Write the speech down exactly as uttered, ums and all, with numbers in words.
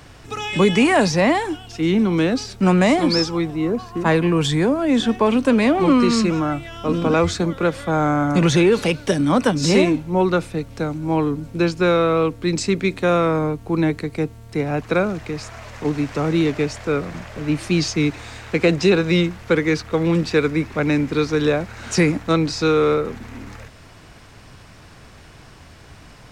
Vuit dies, eh? Sí, només. Només? Només vuit dies, sí. Fa il·lusió i suposo també un... Moltíssima. El Palau sempre fa... Il·lusió i efecte, no? També? Sí, molt d'efecte, molt. Des del principi que conec aquest teatre, aquest auditori, aquest edifici, aquest jardí, perquè és com un jardí quan entres allà, sí. Doncs... Eh,